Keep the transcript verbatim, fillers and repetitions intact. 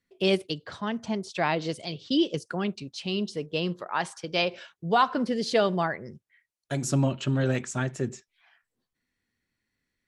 is a content strategist, and he is going to change the game for us today. Welcome to the show, Martin. Thanks so much. I'm really excited.